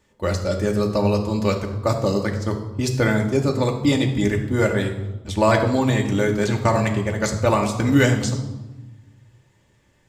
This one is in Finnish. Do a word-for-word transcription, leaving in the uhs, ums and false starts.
Kun sitä tietyllä tavalla tuntuu, että kun katsoo tuotakin sun historiaa, niin tietyllä tavalla pieni piiri pyörii, ja sulla aika moniakin löytyy, esimerkiksi Karonikin, kenen kanssa pelannut sitten myöhemmässä